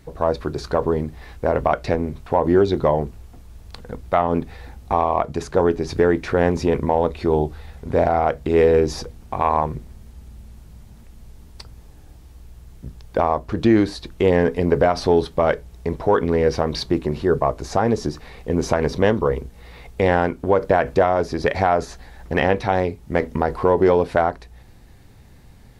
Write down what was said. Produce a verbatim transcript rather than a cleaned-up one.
a prize for discovering that about ten, twelve years ago, found, uh, discovered this very transient molecule that is um, uh, produced in, in the vessels, but importantly, as I'm speaking here about the sinuses, in the sinus membrane. And what that does is it has an antimicrobial effect.